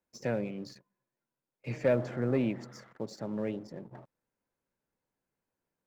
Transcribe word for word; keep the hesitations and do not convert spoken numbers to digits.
stones. He felt relieved for some reason.